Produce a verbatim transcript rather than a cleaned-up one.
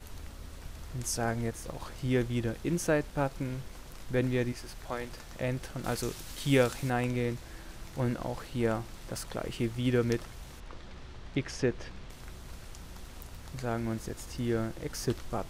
und sagen jetzt auch hier wieder Inside Button, wenn wir dieses Point entern, also hier hineingehen, und auch hier das gleiche wieder mit Exit. Wir sagen uns jetzt hier Exit Button.